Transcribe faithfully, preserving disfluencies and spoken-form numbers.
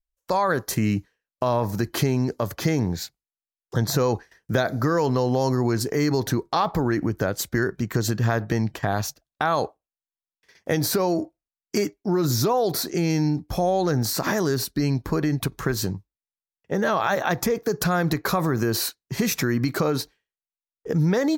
authority of the King of Kings. And so that girl no longer was able to operate with that spirit because it had been cast out. And so it results in Paul and Silas being put into prison. And now I, I take the time to cover this history because many